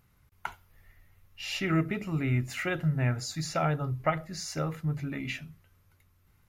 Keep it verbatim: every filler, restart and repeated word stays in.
She repeatedly threatened suicide and practiced self-mutilation.